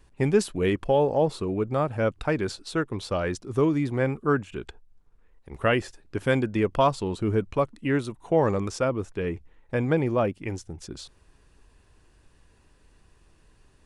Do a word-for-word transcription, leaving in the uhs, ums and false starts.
In this way Paul also would not have Titus circumcised, though these men urged it. And Christ defended the apostles who had plucked ears of corn on the Sabbath day, and many like instances.